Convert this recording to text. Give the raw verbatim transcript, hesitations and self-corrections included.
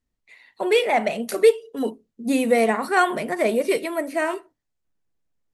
Không biết là bạn có biết một gì về đó không? Bạn có thể giới thiệu cho mình không?